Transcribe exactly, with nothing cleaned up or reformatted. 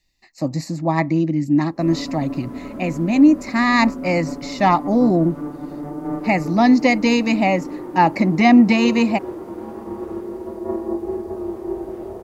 So this is why David is not going to strike him. As many times as Shaul has lunged at David, has uh, condemned David, has